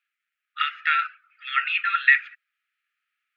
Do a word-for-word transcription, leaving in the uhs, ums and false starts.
After Cornedo left